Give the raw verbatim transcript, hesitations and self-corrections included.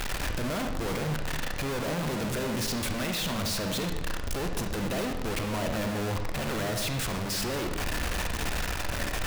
The night porter, who had only the vaguest information on the subject, thought that the day porter might know more and arouse him from his sleep.